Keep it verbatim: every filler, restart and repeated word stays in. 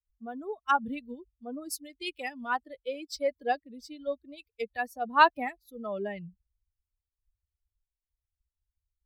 मनु आ भृगु मनुस्मृतिकेँ मात्र एहि क्षेत्रक ऋषिलोकनिक एकटा सभाकेँ सुनौलनि।